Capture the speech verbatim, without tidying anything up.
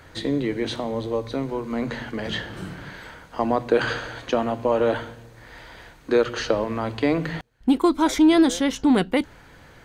Եվ ես համոզված եմ, որ մենք մեր համատեղ ճանապարհը դեռ կշարունակենք։ Նիկոլ Փաշինյանը շեշտում է պետք